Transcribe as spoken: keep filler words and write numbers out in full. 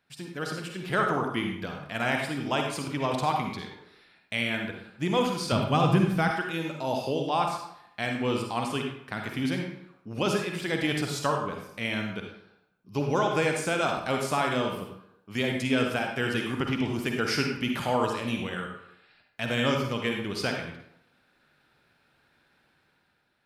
there was some interesting character work being done, and I actually liked some of the people I was talking to. And the emotion stuff, while it didn't factor in a whole lot and was honestly kind of confusing, was an interesting idea to start with. And the world they had set up, outside of the idea that there's a group of people who think there shouldn't be cars anywhere, and then another thing they'll get into a second.